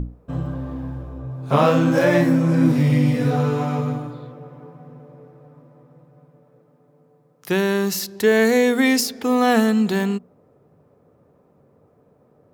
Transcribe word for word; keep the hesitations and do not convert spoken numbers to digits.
Alleluia. This day resplendent